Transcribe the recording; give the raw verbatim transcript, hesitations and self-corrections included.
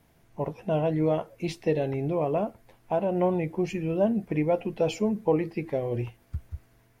Ordenagailua ixtera nindoala, hara non ikusi dudan pribatutasun politika hori.